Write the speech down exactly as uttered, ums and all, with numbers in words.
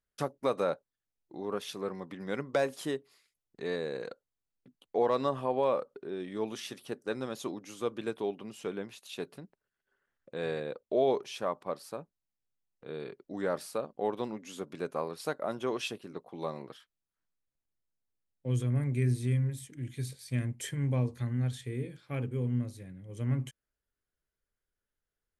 uçakla da uğraşılır mı bilmiyorum. Belki e, oranın hava e, yolu şirketlerinde mesela ucuza bilet olduğunu söylemişti Çetin. E, o şey yaparsa, e, uyarsa, oradan ucuza bilet alırsak ancak o şekilde kullanılır. O zaman gezeceğimiz ülke yani tüm Balkanlar şeyi harbi olmaz yani. O zaman